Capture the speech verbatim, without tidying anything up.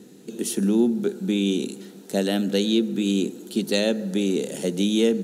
بأسلوب، بكلام طيب، بكتاب، بهدية.